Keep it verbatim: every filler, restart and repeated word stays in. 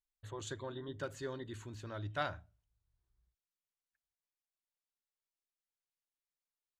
forse con limitazioni di funzionalità.